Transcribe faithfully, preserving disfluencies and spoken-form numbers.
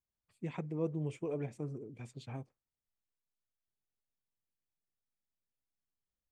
في حد برضه مشهور قبل حسن حسن شحاتة.